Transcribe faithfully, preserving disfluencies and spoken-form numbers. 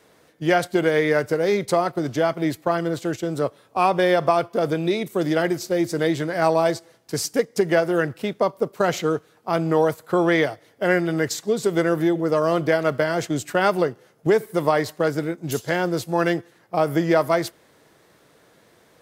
yesterday. Uh, today, he talked with the Japanese Prime Minister Shinzo Abe about uh, the need for the United States and Asian allies to stick together and keep up the pressure on North Korea. And in an exclusive interview with our own Dana Bash, who's traveling with the Vice President in Japan this morning, uh, the uh, Vice